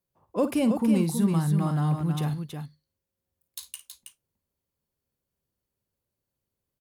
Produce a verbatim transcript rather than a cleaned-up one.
Oke nkume Zuma nọ n'Abuja.